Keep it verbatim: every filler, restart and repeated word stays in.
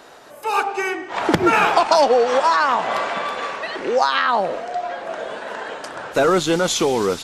fucking mouth! Oh, wow! Wow! Therizinosaurus.